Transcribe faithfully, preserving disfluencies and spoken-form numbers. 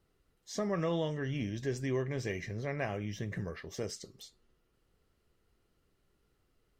Some are no longer used as the organizations are now using commercial systems.